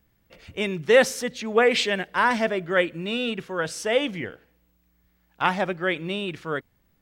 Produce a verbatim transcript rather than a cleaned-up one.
In this situation, I have a great need for a Savior. I have a great need for a